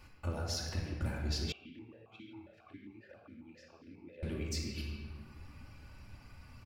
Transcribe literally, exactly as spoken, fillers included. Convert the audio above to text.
hlas, který právě slyší.